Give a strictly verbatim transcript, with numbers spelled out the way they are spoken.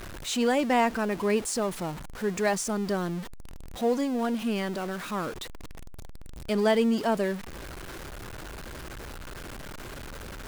She lay back on a great sofa, her dress undone, holding one hand on her heart and letting the other